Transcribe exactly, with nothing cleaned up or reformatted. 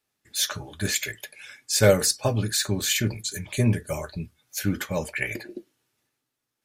School District serves public school students in kindergarten through twelfth grade.